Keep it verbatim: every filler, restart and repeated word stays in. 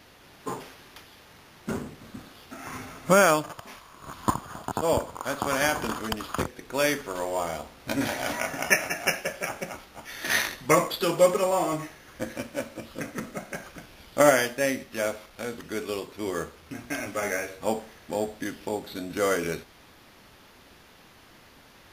Well, so that's what happens when you stick to clay for a while. Bump, still bumping along. All right, thanks, Jeff. That was a good little tour. Bye, guys. Hope, hope you folks enjoyed it.